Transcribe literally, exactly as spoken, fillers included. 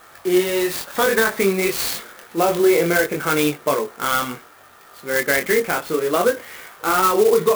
is photographing this lovely American honey bottle. Um, it's a very great drink, absolutely love it. Uh, what we've got